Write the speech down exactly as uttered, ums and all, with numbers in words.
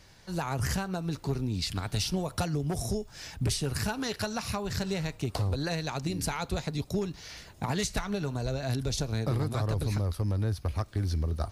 طلع رخامه من الكورنيش، معناتها شنو قال له مخه باش رخامه يقلعها ويخليها هكاك. بالله العظيم ساعات واحد يقول علاش تعمل لهم هالبشر هذول؟ الردع فما فما ناس بالحق يلزم الردع.